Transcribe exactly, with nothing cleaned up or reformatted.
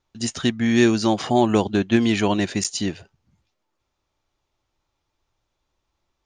Distribué aux enfants lors de demi-journées festives.